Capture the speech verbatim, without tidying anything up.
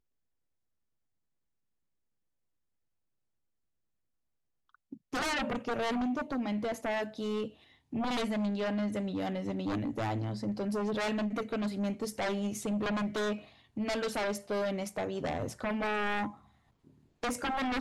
Claro, porque realmente tu mente ha estado aquí miles de millones de millones de millones de años. Entonces realmente el conocimiento está ahí, simplemente no lo sabes todo en esta vida. Es como, es como no